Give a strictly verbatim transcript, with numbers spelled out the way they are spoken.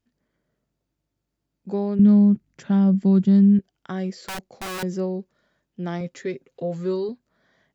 Gyno Travogen Isoconazole Nitrate Ovule